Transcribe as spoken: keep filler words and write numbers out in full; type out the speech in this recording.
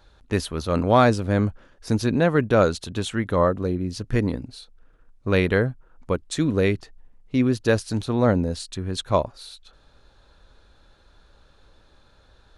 This was unwise of him, since it never does to disregard ladies' opinions. Later, but too late, he was destined to learn this to his cost.